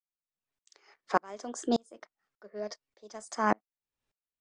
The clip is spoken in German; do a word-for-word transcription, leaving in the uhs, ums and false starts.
Verwaltungsmäßig gehört Peterstal